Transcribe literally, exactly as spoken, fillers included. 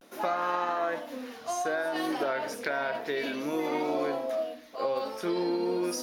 Five, seven dogs clapped till moon, or two